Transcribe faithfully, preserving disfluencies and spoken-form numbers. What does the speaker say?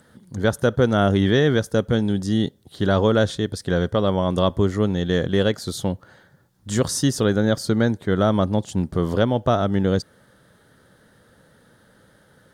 Verstappen est arrivé. Verstappen nous dit qu'il a relâché parce qu'il avait peur d'avoir un drapeau jaune et les, les règles se sont durcies sur les dernières semaines que là, maintenant, tu ne peux vraiment pas améliorer.